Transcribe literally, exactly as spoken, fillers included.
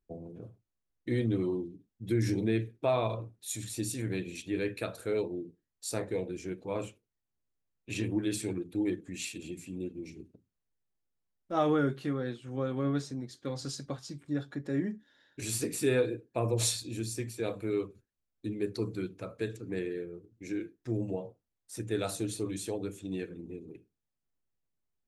en une ou deux journées, pas successives, mais je dirais quatre heures ou cinq heures de jeu, quoi. Je- J'ai roulé sur le tout et puis j'ai j'ai fini le jeu. Ah ouais, ok, ouais, je vois, ouais, ouais, c'est une expérience assez particulière que tu as eue. Je sais que c'est, pardon, je sais que c'est un peu une méthode de tapette, mais euh, je, pour moi, c'était la seule solution de finir l'email.